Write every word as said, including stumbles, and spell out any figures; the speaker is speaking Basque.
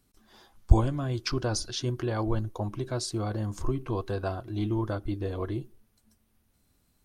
Poema itxuraz sinple hauen konplikazioaren fruitu ote da lilurabide hori?